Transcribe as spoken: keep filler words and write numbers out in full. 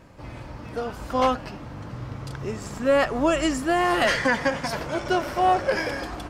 The fuck is that? What is that? What the fuck?